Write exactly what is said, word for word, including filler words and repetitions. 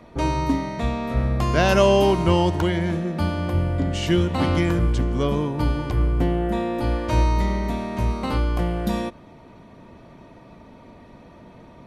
that old north wind should begin to blow.